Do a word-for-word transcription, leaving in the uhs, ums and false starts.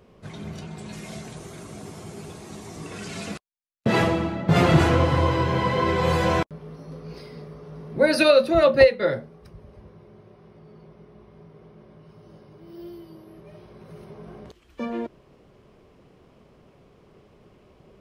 Where's all the toilet paper?